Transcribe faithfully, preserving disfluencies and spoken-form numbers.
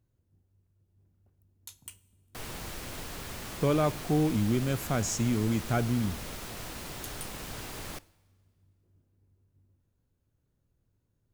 Tọ́lá kó ìwé mẹ́fà sí orí tábìlì.